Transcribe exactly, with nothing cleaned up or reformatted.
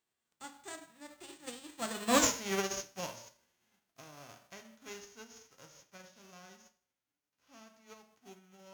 Alternatively, for the most serious sports, uh, and places a specialized cardiopulmonary